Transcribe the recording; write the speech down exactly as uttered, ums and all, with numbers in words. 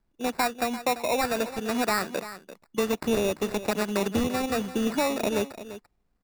me falta un poco, o bueno, lo estoy mejorando. Desde que, desde que Rosmer vino y nos dijo el,